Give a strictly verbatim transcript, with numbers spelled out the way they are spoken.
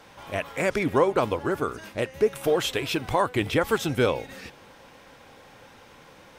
at Abbey Road on the River, at Big Four Station Park in Jeffersonville.